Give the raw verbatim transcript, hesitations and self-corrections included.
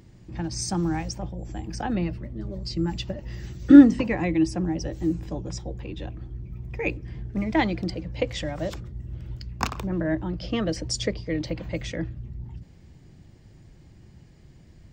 kind of summarize the whole thing. So I may have written a little too much, but figure out how you're going to summarize it and fill this whole page up. Great. When you're done, you can take a picture of it. Remember, on Canvas, it's trickier to take a picture.